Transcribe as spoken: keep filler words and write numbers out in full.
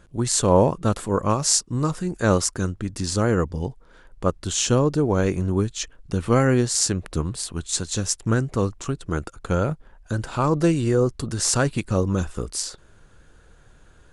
We saw that for us nothing else can be desirable but to show the way in which the various symptoms which suggest mental treatment occur and how they yield to the psychical methods.